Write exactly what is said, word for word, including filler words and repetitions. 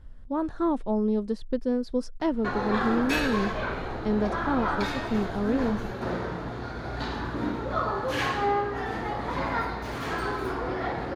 One half only of this pittance was ever given him in money, and that half was a in arrear.